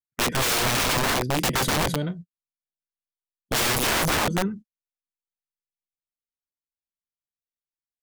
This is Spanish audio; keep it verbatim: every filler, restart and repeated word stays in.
¿Te suena? ¿Suena?